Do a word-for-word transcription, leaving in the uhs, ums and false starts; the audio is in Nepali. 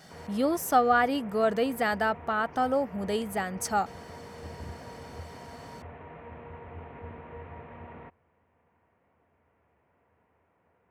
यो सवारी गर्दै जाँदा पातलो हुँदै जान्छ।